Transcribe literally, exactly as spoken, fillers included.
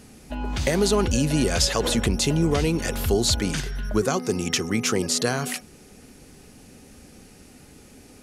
Amazon E V S helps you continue running at full speed without the need to retrain staff,